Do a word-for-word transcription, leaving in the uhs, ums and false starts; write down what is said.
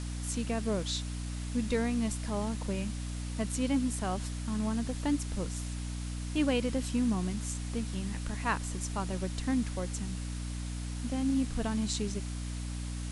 see Gavroche, who during this colloquy had seated himself on one of the fence posts. He waited a few moments, thinking that perhaps his father would turn towards him. Then he put on his shoes again.